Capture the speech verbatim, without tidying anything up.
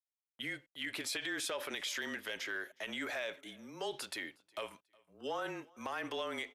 you you consider yourself an extreme adventurer, and you have a multitude of one mind-blowing